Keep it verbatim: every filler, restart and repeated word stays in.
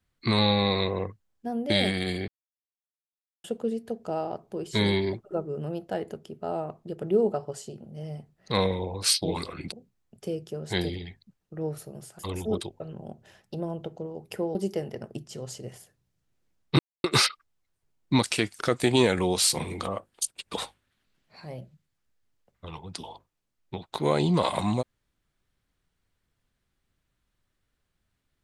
あなんあ、で、え食事とかと一ー、緒にガえブガブ飲みたいときは、やっぱ量が欲しいんで、ー、ああ、そうなんだ。提供してるえローソンさんー、がすごい、なるほど。あの、今のところ今日時点での一押しです。まあ、結果的にはローソンが好きと。はい。なるほど。僕は今あんま